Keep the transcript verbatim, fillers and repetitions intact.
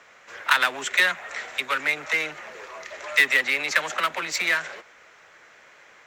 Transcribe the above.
a la búsqueda. Igualmente, desde allí iniciamos con la policía